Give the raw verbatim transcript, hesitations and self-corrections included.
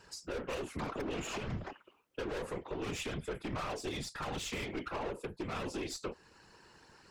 They're both from Calusian. They're both from Calusian, fifty miles east. Kalasheen, we call it fifty miles east of